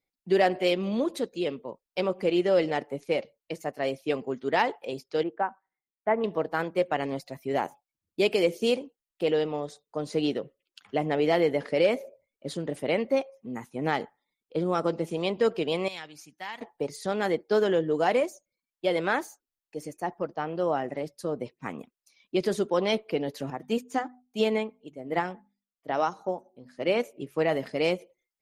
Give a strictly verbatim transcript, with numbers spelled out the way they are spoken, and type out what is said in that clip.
Durante mucho tiempo hemos querido enaltecer esta tradición cultural e histórica tan importante para nuestra ciudad. Y hay que decir que lo hemos conseguido. Las Navidades de Jerez es un referente nacional. Es un acontecimiento que viene a visitar personas de todos los lugares y además que se está exportando al resto de España. Y esto supone que nuestros artistas tienen y tendrán trabajo en Jerez y fuera de Jerez